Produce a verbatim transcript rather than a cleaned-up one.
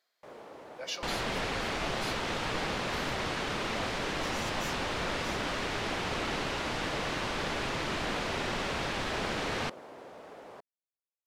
La chanson.